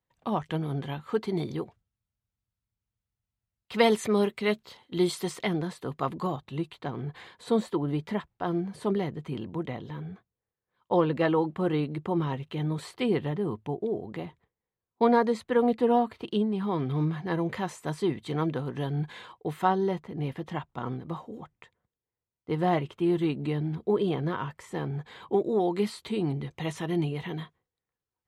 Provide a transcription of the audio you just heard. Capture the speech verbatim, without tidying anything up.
artonhundrasjuttionio. Kvällsmörkret lystes endast upp av gatlyktan som stod vid trappan som ledde till bordellen. Olga låg på rygg på marken och stirrade upp på Åge. Hon hade sprungit rakt in i honom när hon kastas ut genom dörren och fallet nerför trappan var hårt. Det värkte i ryggen och ena axeln och Åges tyngd pressade ner henne.